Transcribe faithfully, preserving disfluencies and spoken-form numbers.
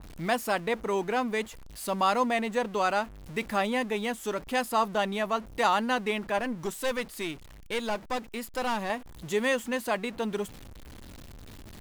ਮੈਂ ਸਾਡੇ ਪ੍ਰੋਗਰਾਮ ਵਿੱਚ ਸਮਾਰੋਹ ਮੈਨੇਜਰ ਦੁਆਰਾ ਦਿਖਾਈਆਂ ਗਈਆਂ ਸੁਰੱਖਿਆ ਸਾਵਧਾਨੀਆਂ ਵੱਲ ਧਿਆਨ ਨਾ ਦੇਣ ਕਾਰਨ ਗੁੱਸੇ ਵਿੱਚ ਸੀ। ਇਹ ਲਗਭਗ ਇਸ ਤਰ੍ਹਾਂ ਹੈ ਜਿਵੇਂ ਉਸ ਨੇ ਸਾਡੀ ਤੰਦਰੁਸਤ